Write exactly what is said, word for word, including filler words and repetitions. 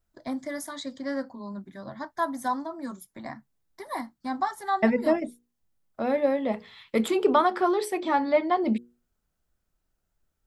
Enteresan şekilde de kullanabiliyorlar. Hatta biz anlamıyoruz bile. Değil mi? Yani bazen Evet, evet, anlamıyoruz. öyle öyle. Ya çünkü bana kalırsa kendilerinden de bir